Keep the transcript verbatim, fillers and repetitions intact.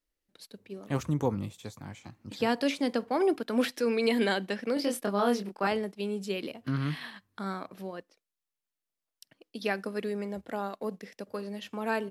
поступила. Я уж не помню, если честно, вообще. Ничего. Я точно это помню, потому что у меня на отдохнуть оставалось буквально две недели. Угу. А, вот. Я говорю именно про отдых такой, знаешь, моральный.